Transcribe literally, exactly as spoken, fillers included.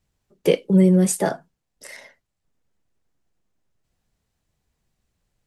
って思いました。